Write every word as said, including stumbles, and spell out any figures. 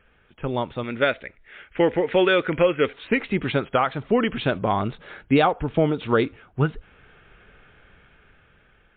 to lump sum investing. For a portfolio composed of sixty percent stocks and forty percent bonds, the outperformance rate was